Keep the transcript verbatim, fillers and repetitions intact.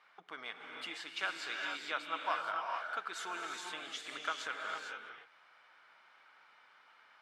группами Тиса Чатса и Ясна Пака, как и сольными сценическими концертами.